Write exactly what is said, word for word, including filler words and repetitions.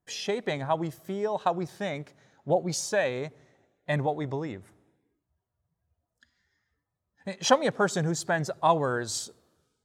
shaping how we feel, how we think, what we say, and what we believe. Show me a person who spends hours